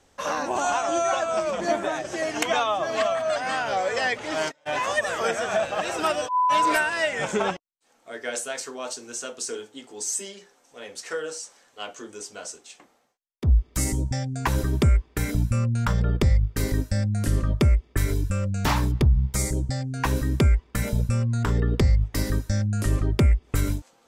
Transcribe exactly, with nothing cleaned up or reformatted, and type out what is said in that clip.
Oh, wow. You got to do that shit. You got to do that. Yeah, good shit. This motherfucker is nice. Alright guys, thanks for watching this episode of Equals C. My name's Curtis, and I approve this message.